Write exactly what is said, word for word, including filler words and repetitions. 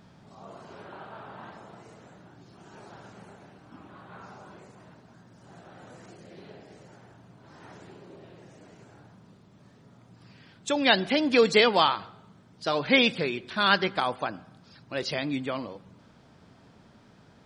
眾人聽叫這話，就希奇他的教訓。我哋請院長老。